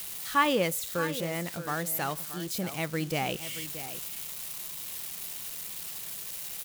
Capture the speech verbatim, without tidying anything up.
highest version of ourselves each and every day.